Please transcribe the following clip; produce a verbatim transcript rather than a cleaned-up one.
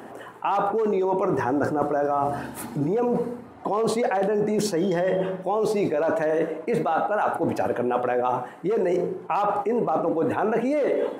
आपको नियमों पर ध्यान रखना पड़ेगा। नियम कौन सी आइडेंटिटी सही है, कौन सी गलत है, इस बात पर आपको विचार करना पड़ेगा। ये नहीं, आप इन बातों को ध्यान रखिए